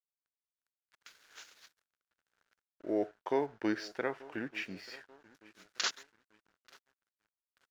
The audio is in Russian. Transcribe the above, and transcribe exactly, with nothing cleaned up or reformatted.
окко быстро включись